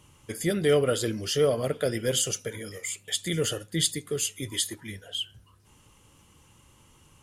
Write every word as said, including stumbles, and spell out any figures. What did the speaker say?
La colección de obras del museo abarca diversos períodos, estilos artísticos y disciplinas.